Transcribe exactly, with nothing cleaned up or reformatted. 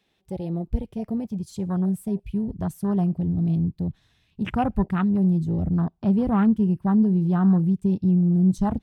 Perché, come ti dicevo, non sei più da sola in quel momento. Il corpo cambia ogni giorno. È vero anche che quando viviamo vite in un certo